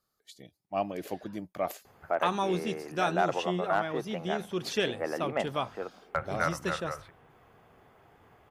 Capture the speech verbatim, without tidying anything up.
Știi? Mamă, e făcut din praf. Am auzit, da, nu, și am mai auzit din surcele sau ceva. Da, există și asta.